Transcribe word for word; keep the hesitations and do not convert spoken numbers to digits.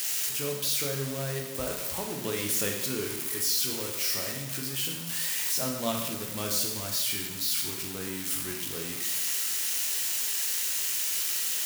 job straight away, but probably if they do, it's still a training position. It's unlikely that most of my students would leave Ridley